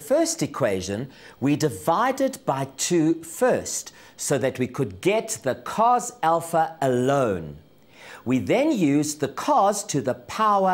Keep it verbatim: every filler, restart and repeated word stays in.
First equation, we divided by two first so that we could get the cos alpha alone. We then used the cos to the power